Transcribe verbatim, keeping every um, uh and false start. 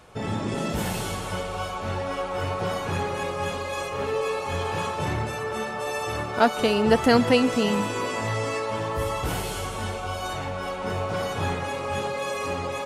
Ok, ainda tem um tempinho.